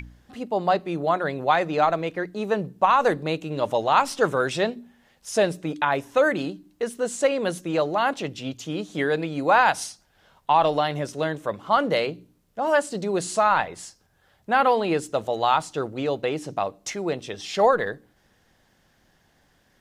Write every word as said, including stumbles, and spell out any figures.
People might be wondering why the automaker even bothered making a Veloster version, since the i thirty is the same as the Elantra G T here in the U S. Autoline has learned from Hyundai, it all has to do with size. Not only is the Veloster wheelbase about two inches shorter,